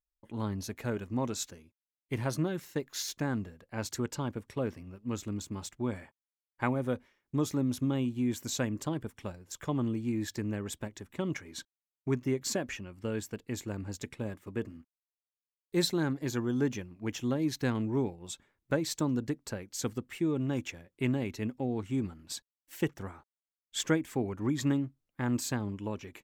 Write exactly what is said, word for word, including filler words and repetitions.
outlines a code of modesty, it has no fixed standard as to a type of clothing that Muslims must wear. However, Muslims may use the same type of clothes commonly used in their respective countries, with the exception of those that Islam has declared forbidden. Islam is a religion which lays down rules based on the dictates of the pure nature innate in all humans, fitra, straightforward reasoning and sound logic.